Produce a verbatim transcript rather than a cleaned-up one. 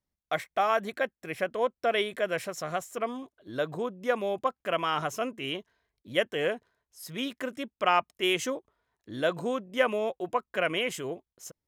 अष्टाधिकत्रिशतोत्तरैकदशसहस्रं लघूद्यमोपक्रमाः सन्ति यत् स्वीकृतिप्राप्तेषु लघूद्यमोउपक्रमेषु